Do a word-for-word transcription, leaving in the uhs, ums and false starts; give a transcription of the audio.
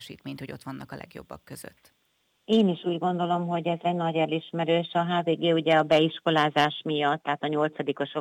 teljesítményt, hogy ott vannak a legjobbak között? Én is úgy gondolom, hogy ez egy nagy elismerés. A há vé gé ugye a beiskolázás miatt, tehát a nyolcadikosok